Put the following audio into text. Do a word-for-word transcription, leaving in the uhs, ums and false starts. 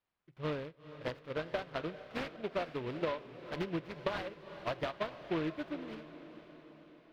थंय रेस्टॉरंटान हाडून केक मुखार दवरलो आनी म्हजी बायल अजापान पळयतच उरली.